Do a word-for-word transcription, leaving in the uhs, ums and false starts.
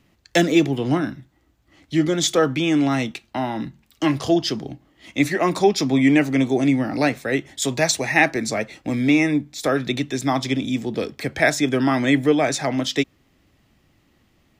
unable to learn. You're going to start being like um uncoachable. If you're uncoachable, you're never going to go anywhere in life, right? So that's what happens. Like when man started to get this knowledge of good and evil, the capacity of their mind, when they realize how much they